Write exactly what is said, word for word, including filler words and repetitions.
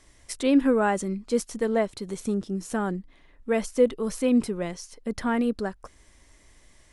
Stream horizon, just to the left of the sinking sun, rested or seemed to rest a tiny black